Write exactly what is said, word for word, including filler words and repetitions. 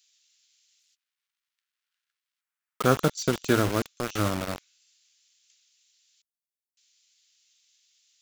Как отсортировать по жанрам?